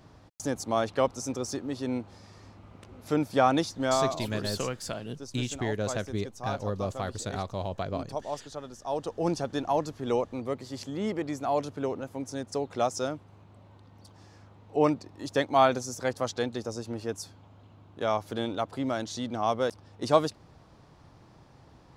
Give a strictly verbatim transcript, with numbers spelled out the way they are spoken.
Jetzt mal. Ich glaube, das interessiert mich in fünf Jahren nicht mehr. sixty minutes. So excited. Each beer does have to be at or above five percent alcohol by volume. Top ausgestattetes Auto und ich habe den Autopiloten. Wirklich, ich liebe diesen Autopiloten. Der funktioniert so klasse. Und ich denke mal, das ist recht verständlich, dass ich mich jetzt ja, für den La Prima entschieden habe. Ich hoffe, ich